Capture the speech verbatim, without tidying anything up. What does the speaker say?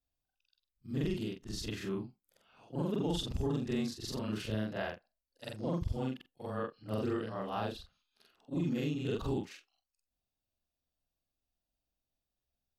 mitigate this issue, one of the most important things is to understand that at one point or another in our lives, we may need a coach.